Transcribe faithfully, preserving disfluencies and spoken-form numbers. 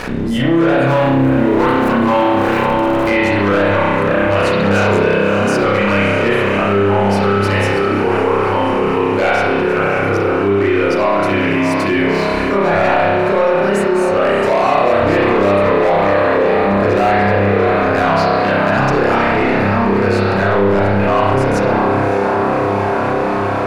You at home and work from home is you at home. That's, that's it. So I mean, like, if under normal circumstances people would work from home, it would look vastly different because there would be those opportunities to go back out, go other places. Right. Well, I like to go out for a walk and everything because I can go around the house and then now I hate it now because now we're back in the office. It's like,